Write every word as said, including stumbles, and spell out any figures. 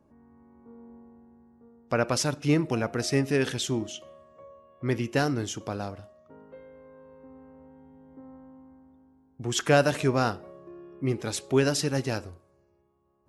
para pasar tiempo en la presencia de Jesús, meditando en su palabra. Buscad a Jehová mientras pueda ser hallado.